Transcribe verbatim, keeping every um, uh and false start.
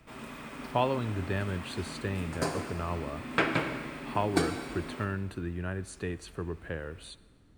Following the damage sustained at Okinawa, "Haworth" returned to the United States for repairs.